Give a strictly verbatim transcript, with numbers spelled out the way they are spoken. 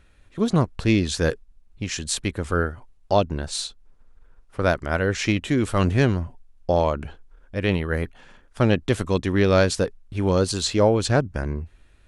He was not pleased that he should speak of her oddness. For that matter, she too found him odd, at any rate, found it difficult to realize that he was as he always had been.